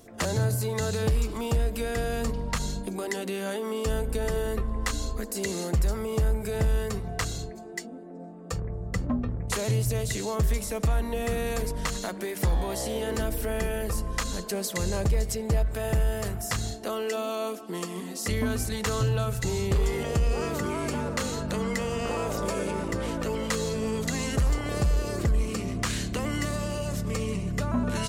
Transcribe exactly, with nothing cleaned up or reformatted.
En als die nou they hate me again. Ik ben nou they hide me again. What do you want, tell me again? Shawty said she won't fix up her nails. I pay for Bossy and her friends. I just wanna get in their pants. Don't love me, seriously don't love me. Don't love me, don't love me. Don't love me, don't love me. Don't love me.